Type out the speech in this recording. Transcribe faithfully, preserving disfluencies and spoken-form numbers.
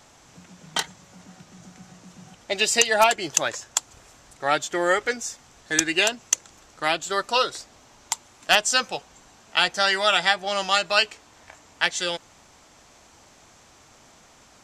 And just hit your high beam twice. Garage door opens, hit it again, garage door closed. That's simple. I tell you what, I have one on my bike. Actually,